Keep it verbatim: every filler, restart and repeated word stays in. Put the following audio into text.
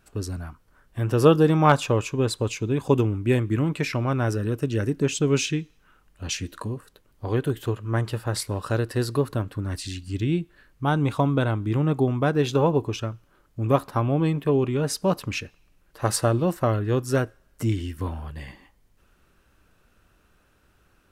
بزنم. انتظار داریم ما از چارچوب اثبات شده خودمون بیایم بیرون که شما نظریات جدید داشته باشی؟ رشید گفت آقای دکتر، من که فصل آخر تز گفتم تو نتیجه گیری من میخوام برم بیرون گنبد اژدها بکشم. اون وقت تمام این تئوریا اثبات میشه. تسلا فریاد زد دیوانه.